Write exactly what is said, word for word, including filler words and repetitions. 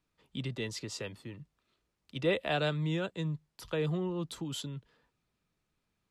i det danske samfund. I dag er der mere end tre hundrede tusind